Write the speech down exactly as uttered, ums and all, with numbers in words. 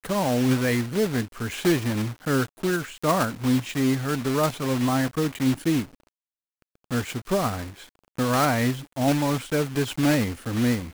recall with a vivid precision her queer start when she heard the rustle of my approaching feet, her surprise, her eyes almost of dismay for me,